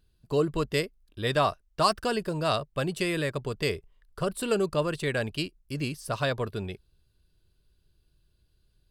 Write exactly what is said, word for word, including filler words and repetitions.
కోల్పోతే లేదా తాత్కాలికంగా పనిచేయలేకపోతే ఖర్చులను కవర్ చేయడానికి ఇది సహాయపడుతుంది.